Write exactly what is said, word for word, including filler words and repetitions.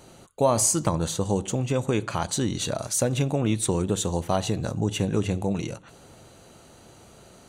挂四档的时候中间会卡滞一下，三千公里左右的时候发现的，目前六千公里啊。